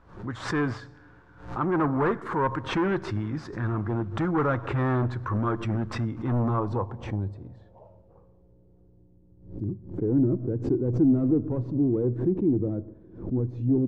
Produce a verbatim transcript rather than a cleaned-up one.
which says, I'm going to wait for opportunities and I'm going to do what I can to promote unity in those opportunities. Yeah, fair enough. That's, a, that's another possible way of thinking about what's your